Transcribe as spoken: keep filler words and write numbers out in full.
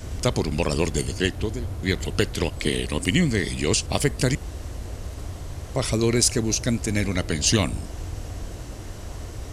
Está por un borrador de decreto del gobierno Petro que, en opinión de ellos, afectaría a trabajadores que buscan tener una pensión.